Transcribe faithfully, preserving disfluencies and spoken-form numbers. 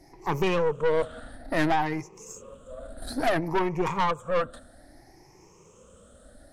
available, and I am going to have her